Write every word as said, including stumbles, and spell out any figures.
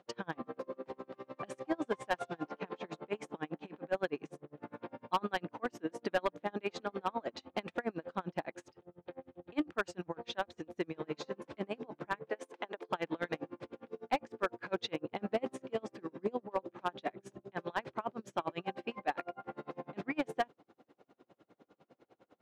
time. A skills assessment captures baseline capabilities. Online courses develop foundational knowledge and frame the context. In-person workshops and simulations enable practice and applied learning. Expert coaching embeds skills through real-world projects and live problem-solving and feedback, and reassess